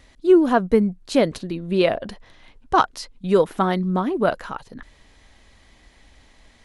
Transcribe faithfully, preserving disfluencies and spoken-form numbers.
You have been gently reared, but you'll find my work hard enough.